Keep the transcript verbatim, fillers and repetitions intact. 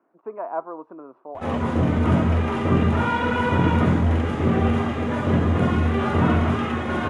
think I ever listened to this full album.